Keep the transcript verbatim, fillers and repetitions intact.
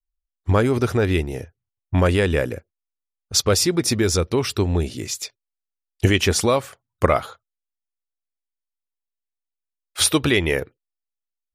Мое вдохновение. Моя Ляля. Спасибо тебе за то, что мы есть. Вячеслав Прах. Вступление.